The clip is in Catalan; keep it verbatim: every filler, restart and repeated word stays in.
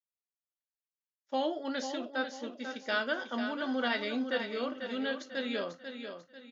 Fou una ciutat fortificada amb una muralla interior i una exterior.